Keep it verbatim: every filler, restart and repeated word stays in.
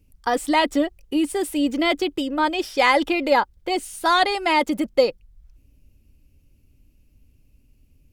असलै च, इस सीजनै च टीमा ने शैल खेढेआ ते सारे मैच जित्ते।